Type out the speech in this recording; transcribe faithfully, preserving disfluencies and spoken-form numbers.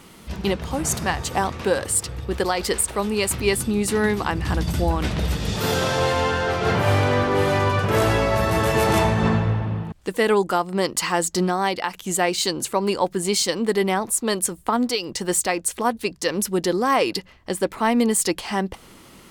In a post-match outburst. With the latest from the S B S Newsroom, I'm Hannah Kwan. The federal government has denied accusations from the opposition that announcements of funding to the state's flood victims were delayed as the Prime Minister campaigned